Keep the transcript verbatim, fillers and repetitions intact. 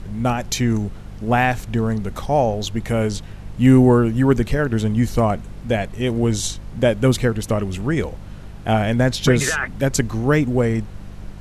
not to laugh during the calls because you were you were the characters and you thought that it was that those characters thought it was real, uh, and that's just exactly. that's a great way